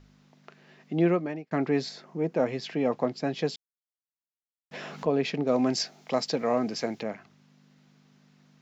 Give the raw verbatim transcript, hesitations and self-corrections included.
In Europe, many countries with a history of consensus coalition governments clustered around the center.